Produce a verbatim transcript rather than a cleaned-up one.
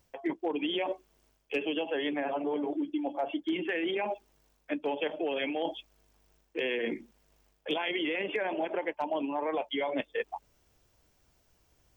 por día. Eso ya se viene dando los últimos casi quince días. Entonces podemos, eh, la evidencia demuestra que estamos en una relativa meseta.